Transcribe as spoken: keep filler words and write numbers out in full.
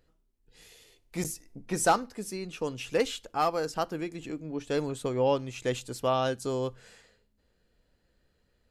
ges gesamt gesehen schon schlecht, aber es hatte wirklich irgendwo Stellen, wo ich so, ja, nicht schlecht. Das war halt so,